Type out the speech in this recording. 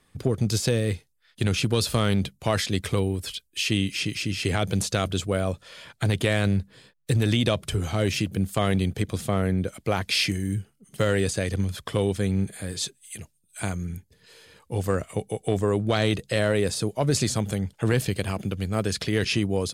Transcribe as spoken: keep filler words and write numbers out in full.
Important to say, you know, she was found partially clothed. She she she she had been stabbed as well. And again, in the lead up to how she'd been found, people found a black shoe, various items of clothing, as you know, um, over over a wide area. So obviously something horrific had happened. I mean, that is clear. She was